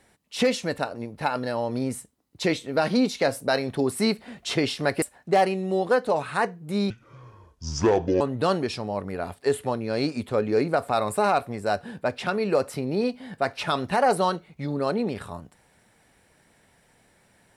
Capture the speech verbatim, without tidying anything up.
چشم تأمین آمیز چشم و هیچ کس بر این توصیف چشمک در این موقع تا حدی زباندان به شمار میرفت. اسپانیایی، ایتالیایی و فرانسه حرف میزد و کمی لاتینی و کمتر از آن یونانی میخواند.